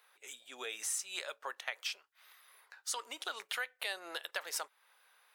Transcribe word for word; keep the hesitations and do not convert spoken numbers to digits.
U A C protection. So neat little trick, and definitely something